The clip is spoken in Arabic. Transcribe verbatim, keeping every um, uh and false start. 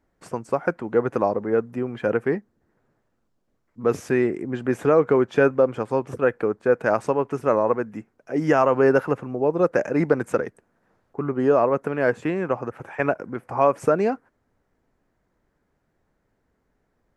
استنصحت وجابت العربيات دي ومش عارف ايه. بس مش بيسرقوا كاوتشات بقى، مش عصابة بتسرق الكاوتشات، هي عصابة بتسرق العربيات دي. أي عربية داخلة في المبادرة تقريبا اتسرقت. كله بيجيب عربيات تمانية وعشرين يروحوا فاتحينها بيفتحوها في ثانية.